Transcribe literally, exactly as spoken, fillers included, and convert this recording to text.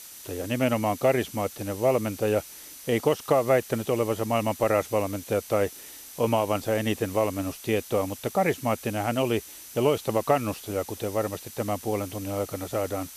Ja nimenomaan karismaattinen valmentaja, ei koskaan väittänyt olevansa maailman paras valmentaja tai omaavansa eniten valmennustietoa, mutta karismaattinen hän oli ja loistava kannustaja, kuten varmasti tämän puolen tunnin aikana saadaan